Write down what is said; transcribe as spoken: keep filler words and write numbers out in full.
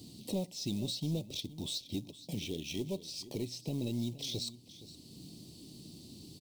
Dvakrát si musíme připustit, že život s Kristem není třesku.